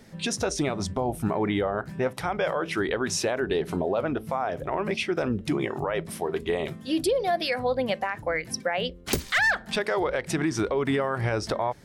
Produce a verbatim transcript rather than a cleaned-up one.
Just testing out this bow from O D R. They have combat archery every Saturday from eleven to five, and I want to make sure that I'm doing it right before the game. You do know that you're holding it backwards, right? Ah! Check out what activities that O D R has to offer.